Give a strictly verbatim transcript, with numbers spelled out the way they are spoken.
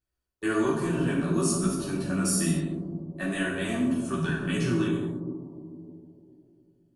They are located in Elizabethton, Tennessee, and they are named for their major league